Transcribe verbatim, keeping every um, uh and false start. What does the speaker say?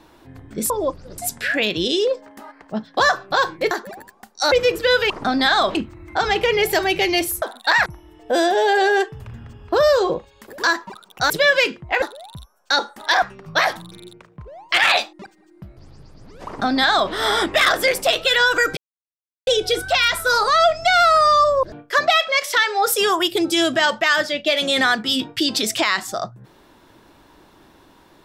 This, oh, this is pretty. Oh, oh, oh, it's, oh, everything's moving. Oh no. Oh my goodness, oh my goodness. Ah, uh, oh, uh, uh, it's moving. Oh, oh, oh, ah. Oh no. Bowser's taken over Peach's castle. Oh no. Come back next time, we'll see what we can do about Bowser getting in on Be- Peach's castle.